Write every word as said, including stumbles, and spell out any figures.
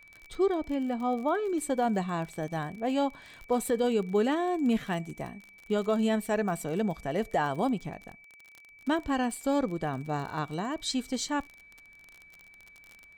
تو را پله ها وای می‌ایستادن به حرف زدن و یا با صدای بلند می‌خندیدن یا گاهی هم سر مسائل مختلف دعوا می‌کردن. من پرستار بودم و اغلب شیفت شب